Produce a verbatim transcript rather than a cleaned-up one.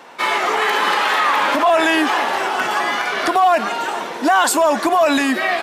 Come on, Lee. Come on. Last row. Come on, Lee.